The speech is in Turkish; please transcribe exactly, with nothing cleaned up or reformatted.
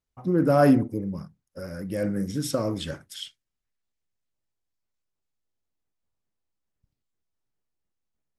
ve daha iyi bir konuma e, gelmenizi sağlayacaktır.